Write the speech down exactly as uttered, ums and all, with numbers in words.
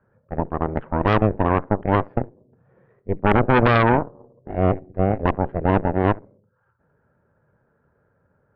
pero para mejorar el trabajo que hace. Y por otro lado, este, la posibilidad de tener